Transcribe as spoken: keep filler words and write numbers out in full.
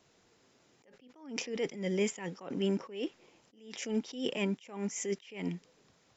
The people included in the list are Godwin Koay, Lee Choon Kee and Chong Tze Chien.